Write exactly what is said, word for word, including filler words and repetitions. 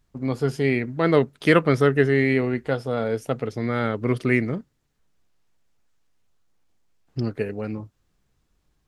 No sé si, bueno, quiero pensar que sí ubicas a esta persona, Bruce Lee, ¿no? Ok, bueno.